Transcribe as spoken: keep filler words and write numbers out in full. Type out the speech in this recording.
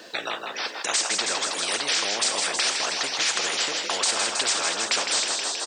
Das bietet auch ihr die Chance auf entspannte Gespräche außerhalb des reinen Jobs.